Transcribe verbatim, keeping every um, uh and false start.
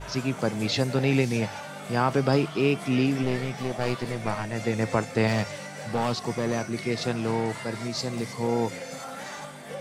किसी की परमिशन तो नहीं लेनी है। यहाँ पे भाई एक लीव लेने के लिए भाई इतने बहाने देने पड़ते हैं। बॉस को पहले एप्लीकेशन लो, परमिशन लिखो,